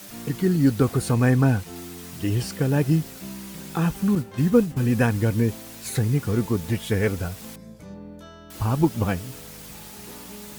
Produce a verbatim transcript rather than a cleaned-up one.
कारगिल युद्धको समयमा देशका लागि आफ्नो जीवन बलिदान गर्ने सैनिकहरूको दृश्य हेर्दा भावुक भए।